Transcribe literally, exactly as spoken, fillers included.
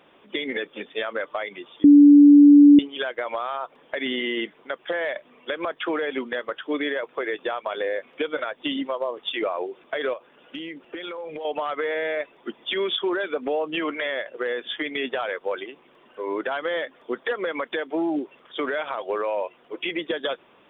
ကျင်းနေတဲ့ပြင်ဆင်ရမယ့်အပိုင်းတွေရှိညီလာခံမှာအဲ့ဒီနှစ်ဖက်လက်မှတ်ထိုးတဲ့လူနဲ့မထိုးသေးတဲ့အဖွဲ့တွေကြားမှာလည်းပြဿနာကြီးကြီးမားမားမရှိပါဘူးအဲ့တော့ဒီပင်လုံပေါ်မှာပဲကျူးဆိုတဲ့သဘောမျိုးနဲ့ပဲဆွေးနွေးကြတယ်ပေါ့လေဟိုဒါပေမဲ့ဟိုတက်မယ်မတက်ဘူးဆိုတဲ့ဟာကိုတော့ဟိုတိတိကျကျ